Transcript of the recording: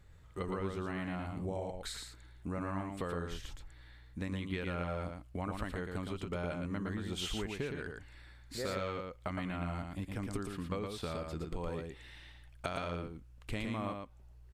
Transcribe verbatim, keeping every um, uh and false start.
Rosarena walks, run her on first. Then you get uh, Wander Franco comes with the bat, and remember he's a switch hitter. So I mean, uh, he come through from both sides of the plate. Uh, came up,